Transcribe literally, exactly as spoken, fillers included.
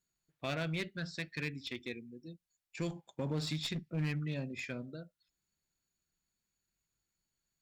Param yetmezse kredi çekerim dedi. Çok babası için önemli yani şu anda.